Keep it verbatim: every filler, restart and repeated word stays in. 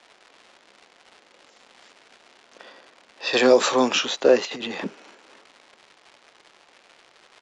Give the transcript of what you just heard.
сериал фронт шестая серия